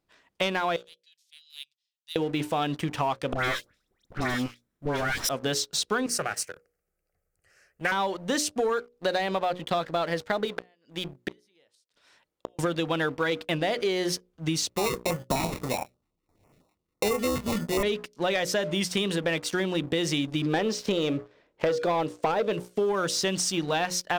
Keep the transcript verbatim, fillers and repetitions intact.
And now I have a good feeling they will be fun to talk about um, the rest of this spring semester. Now, this sport that I am about to talk about has probably been the busiest over the winter break, and that is the sport of basketball. Over the break, like I said, these teams have been extremely busy. The men's team has gone five and four since the last